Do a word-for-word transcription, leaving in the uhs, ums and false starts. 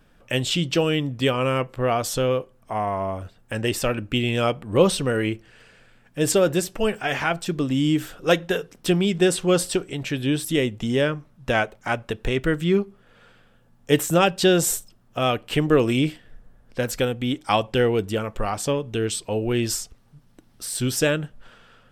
And she joined Deonna Purrazzo, uh, and they started beating up Rosemary. And so at this point, I have to believe, like, the, to me, this was to introduce the idea that at the pay-per-view, it's not just uh, Kimberly that's going to be out there with Deonna Purrazzo. There's always Susan,